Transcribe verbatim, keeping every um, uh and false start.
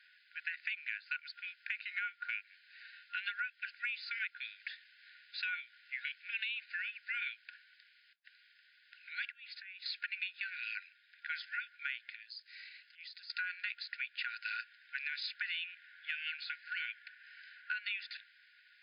with their fingers that was called picking ochre, and the rope was recycled. So you got money for old rope. Why do we say spinning a yarn? Because rope makers used to stand next to each other when they were spinning yarns of rope, and they used to